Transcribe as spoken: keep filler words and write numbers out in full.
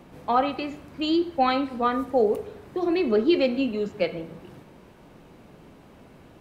और it is three point one four, तो हमें वही वैल्यू यूज करनी होगी।